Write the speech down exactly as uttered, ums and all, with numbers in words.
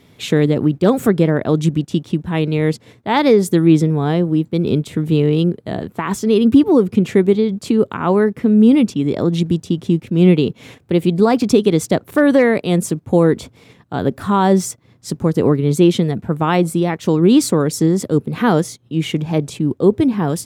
sure that we don't forget our L G B T Q pioneers. That is the reason why we've been interviewing uh, fascinating people who've contributed to our community, the L G B T Q community. But if you'd like to take it a step further and support uh, the cause, support the organization that provides the actual resources, Open House, you should head to open house